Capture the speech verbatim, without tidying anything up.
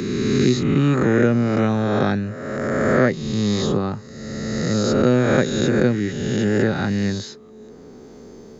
Chicken with ginger onions